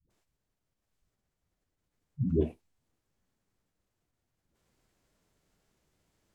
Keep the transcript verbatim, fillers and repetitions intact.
जी।